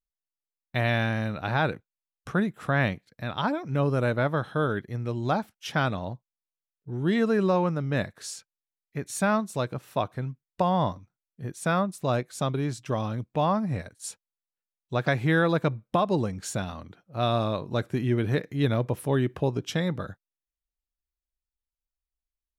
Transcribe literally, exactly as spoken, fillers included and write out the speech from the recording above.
and I had it pretty cranked. And I don't know that I've ever heard in the left channel, really low in the mix, it sounds like a fucking bong. It sounds like somebody's drawing bong hits. Like I hear like a bubbling sound, uh, like that you would hit, you know, before you pull the chamber.